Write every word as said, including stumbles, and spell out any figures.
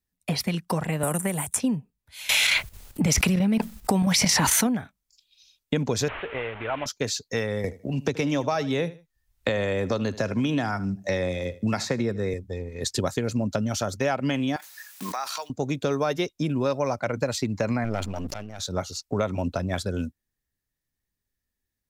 es del corredor de Lachín. Descríbeme cómo es esa zona. Bien, pues es, eh, digamos que es eh, un pequeño valle eh, donde terminan eh, una serie de, de estribaciones montañosas de Armenia, baja un poquito el valle y luego la carretera se interna en las montañas, en las oscuras montañas del...